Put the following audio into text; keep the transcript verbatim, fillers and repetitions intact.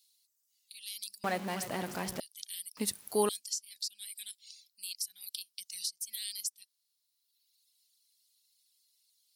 Kyllä, ja niin kuin monet näistä ehdokkaista nyt kuullaan tässä jakson aikana, niin sanookin, että jos et sinä äänestä